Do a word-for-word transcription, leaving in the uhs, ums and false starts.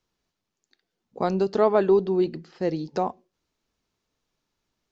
Quando trova Ludwig ferito.